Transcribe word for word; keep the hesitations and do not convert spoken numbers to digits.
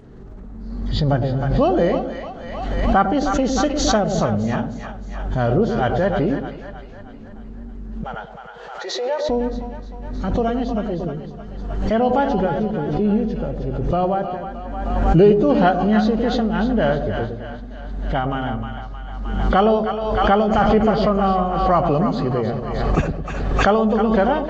Disimpan di mana? Boleh, tapi fisik servernya harus ada di mana? Di Singapura. Aturannya seperti itu. Eropa juga gitu, E U juga begitu. Bahwa lo itu haknya citizen Anda gitu. Keamanan. Kalau kalau tadi personal problems gitu ya. Kalau untuk negara